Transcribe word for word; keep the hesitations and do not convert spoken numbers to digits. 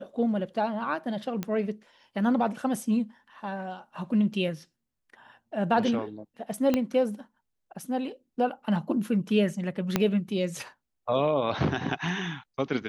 حكومه ولا بتاع، انا عادي انا اشتغل برايفت، يعني انا بعد الخمس سنين ه- هكون امتياز. آه، ما بعد شاء ال... الله. اثناء الامتياز ده، اثناء ال... لا لا انا هكون في امتياز لكن مش جايب امتياز. اه فترة